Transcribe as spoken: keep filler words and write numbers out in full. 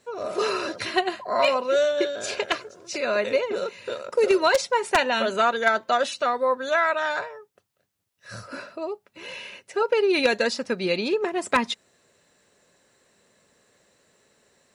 آره جالب. کدوماش مثلا؟ بذار یادداشتامو بیارم. خب تو بری یادداشتتو بیاری، من از بچه